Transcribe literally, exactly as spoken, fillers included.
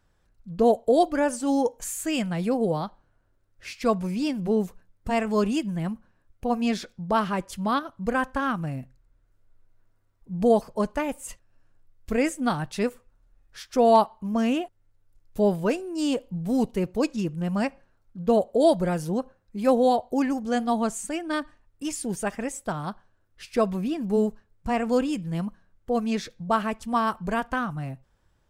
до образу Сина Його, щоб він був перворідним поміж багатьма братами. Бог Отець призначив, що ми повинні бути подібними до образу Його улюбленого Сина Ісуса Христа, щоб він був перворідним поміж багатьма братами.